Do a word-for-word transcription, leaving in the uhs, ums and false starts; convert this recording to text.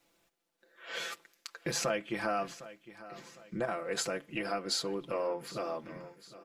It's like you have, no, it's like you have a sort of um,